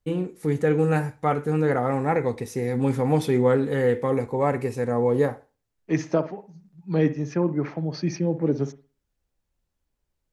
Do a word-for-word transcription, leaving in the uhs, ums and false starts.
¿Y fuiste a algunas partes donde grabaron Narcos, que sí es muy famoso, igual eh, Pablo Escobar, que se grabó allá? Está, fo- Medellín se volvió famosísimo por esas